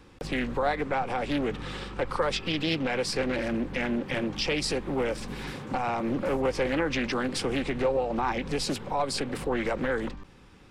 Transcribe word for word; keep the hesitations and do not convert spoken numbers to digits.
He bragged about how he would uh, crush E D medicine and, and, and chase it with, um, with an energy drink so he could go all night. This is obviously before he got married.